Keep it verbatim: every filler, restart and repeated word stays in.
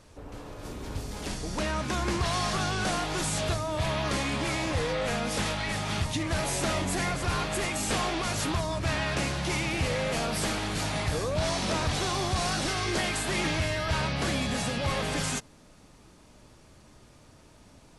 Well, the moral of the story is, you know, sometimes life takes so much more than it gives. Oh, but the one who makes the air I breathe is the one who fixes